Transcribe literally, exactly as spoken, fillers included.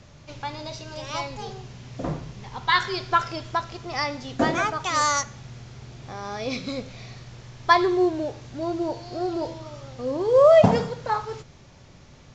Paano na si Mami Angie? Ah, pakit, pakit, pakit ni Angie. Paano pakit? Ay. Paano mumu? Mumu, mumu. Uy, nakutakot.